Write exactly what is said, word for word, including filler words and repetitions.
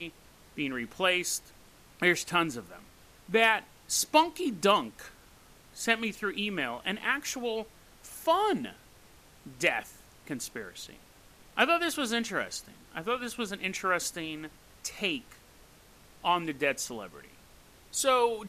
being replaced. There's tons of them. That Spunky Dunk sent me through email an actual fun death conspiracy. I thought this was interesting. I thought this was an interesting take on the dead celebrity. So,